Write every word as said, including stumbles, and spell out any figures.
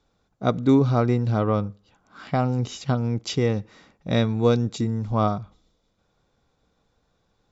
Abdul Halim Haron Hang Chang Chieh and Wen Jinhua